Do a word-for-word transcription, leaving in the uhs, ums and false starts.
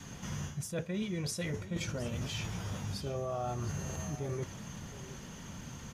In step eight, you're going to set your pitch range. So um, again,